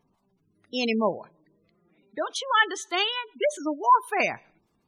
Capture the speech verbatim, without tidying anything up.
anymore. Don't you understand? This is a warfare.